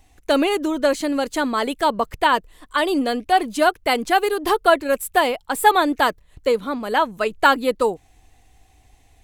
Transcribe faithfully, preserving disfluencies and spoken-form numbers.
तमिळ दूरदर्शनवरच्या मालिका बघतात आणि नंतर जग त्यांच्याविरुद्ध कट रचतंय असं मानतात तेव्हा मला वैताग येतो.